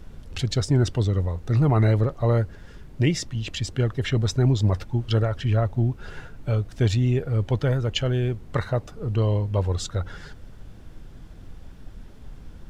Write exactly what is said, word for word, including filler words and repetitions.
předčasně nespozoroval. Tenhle manévr ale nejspíš přispěl ke všeobecnému zmatku v řadách křižáků, kteří poté začali prchat do Bavorska.